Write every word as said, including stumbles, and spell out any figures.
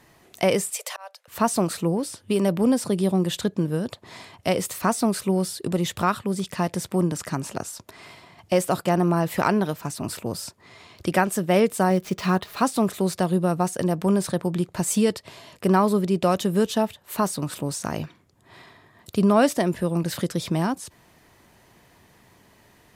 Er ist, Zitat, fassungslos, wie in der Bundesregierung gestritten wird. Er ist fassungslos über die Sprachlosigkeit des Bundeskanzlers. Er ist auch gerne mal für andere fassungslos. Die ganze Welt sei, Zitat, fassungslos darüber, was in der Bundesrepublik passiert, genauso wie die deutsche Wirtschaft fassungslos sei. Die neueste Empörung des Friedrich Merz: